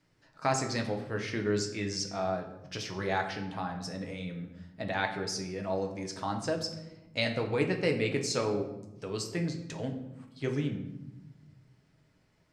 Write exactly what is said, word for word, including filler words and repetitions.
A classic example for shooters is uh, just reaction times and aim and accuracy and all of these concepts. And the way that they make it so those things don't really